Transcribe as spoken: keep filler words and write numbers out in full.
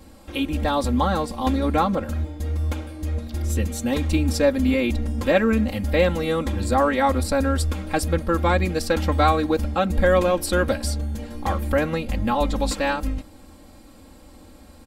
eighty thousand miles on the odometer. Since nineteen seventy-eight, veteran and family-owned Rosari Auto Centers has been providing the Central Valley with unparalleled service. Our friendly and knowledgeable staff